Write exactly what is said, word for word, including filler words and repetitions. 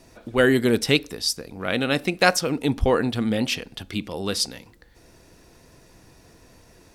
where you're going to take this thing, right? And I think that's important to mention to people listening.